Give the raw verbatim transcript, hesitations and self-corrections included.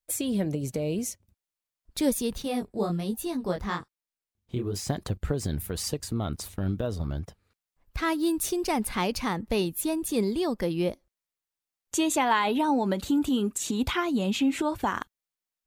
see him these days. 这些天我没见过他。He was sent to prison for six months for embezzlement. 他因侵占财产被监禁六个月。接下来让我们听听其他延伸说法。